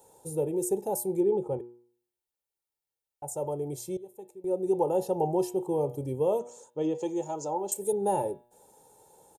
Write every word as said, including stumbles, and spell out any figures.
داریم یه سری تصمیم گیری میکنیم، عصبانی میشی، یه فکری میاد میگه بلندشم با مش بکوبم تو دیوار و یه فکری همزمان باش میگه نه